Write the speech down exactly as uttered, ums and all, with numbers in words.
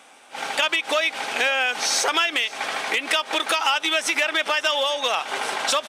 कभी कोई समय में इनका पुरखा आदिवासी घर में पैदा हुआ होगा, सब